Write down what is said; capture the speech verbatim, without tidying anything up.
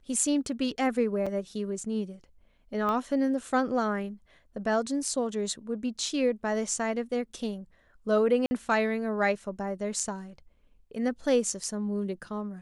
He seemed to be everywhere that he was needed, and often in the front line, the Belgian soldiers would be cheered by the sight of their king, loading and firing a rifle by their side, in the place of some wounded comrade.